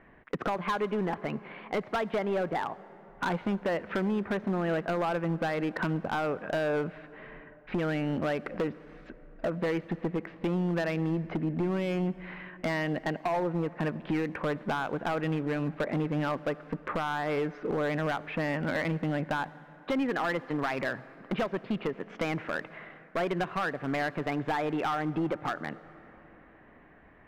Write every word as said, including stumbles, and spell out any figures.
It's called How to Do Nothing, and it's by Jenny Odell. I think that for me personally, like a lot of anxiety comes out of feeling like there's a very specific thing that I need to be doing, and and all of me is kind of geared towards that without any room for anything else like surprise or interruption or anything like that. Jenny's an artist and writer, and she also teaches at Stanford, right in the heart of America's anxiety R and D department.